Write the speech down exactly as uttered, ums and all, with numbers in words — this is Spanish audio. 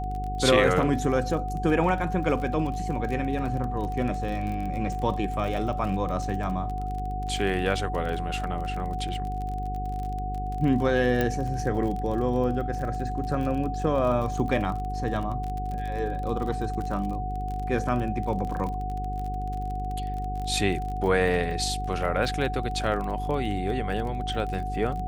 Pero sí, está muy chulo. De hecho, tuvieron una canción que lo petó muchísimo, que tiene millones de reproducciones en, en Spotify, Alda Pangora se llama. Sí, ya sé cuál es, me suena, me suena muchísimo. Pues es ese grupo. Luego yo que sé, ahora estoy escuchando mucho a Sukena, se llama. Eh, otro que estoy escuchando, que es también tipo pop rock. Sí, pues, pues la verdad es que le tengo que echar un ojo y oye, me ha llamado mucho la atención